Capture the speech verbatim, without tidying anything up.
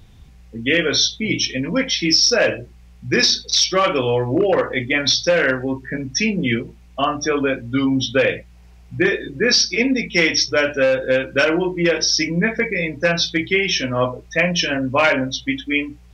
gave a speech in which he said this struggle or war against terror will continue until the doomsday. This indicates that uh, uh, there will be a significant intensification of tension and violence between